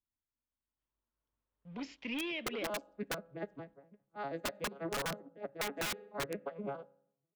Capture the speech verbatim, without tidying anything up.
Быстрее, блядь!